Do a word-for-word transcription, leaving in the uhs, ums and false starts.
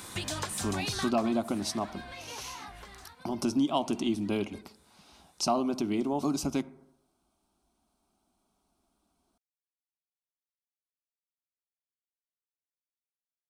voor ons, zodat wij dat kunnen snappen. Want het is niet altijd even duidelijk. Hetzelfde met de weerwolf. Oh, dus dat ik...